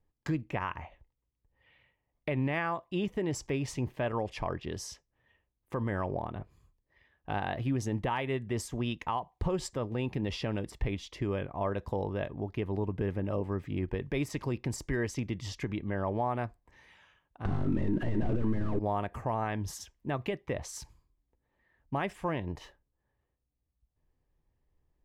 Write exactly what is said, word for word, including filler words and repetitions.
good guy. And now Ethan is facing federal charges for marijuana. Uh, he was indicted this week. I'll post a link in the show notes page to an article that will give a little bit of an overview, but basically conspiracy to distribute marijuana um, and, and other marijuana crimes. Now get this. My friend